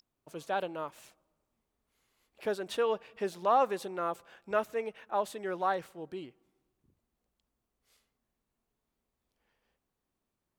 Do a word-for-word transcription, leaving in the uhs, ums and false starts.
Is that enough? Because until his love is enough, nothing else in your life will be.